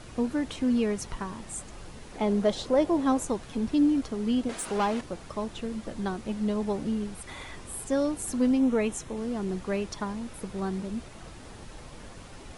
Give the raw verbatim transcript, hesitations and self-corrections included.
Over two years passed, and the Schlegel household continued to lead its life with cultured but not ignoble ease, still swimming gracefully on the grey tides of London.